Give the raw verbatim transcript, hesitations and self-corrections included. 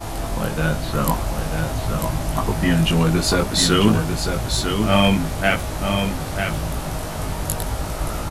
like that. So, like that. So, I hope you enjoy this episode. Enjoy this episode. Um, have, um, have.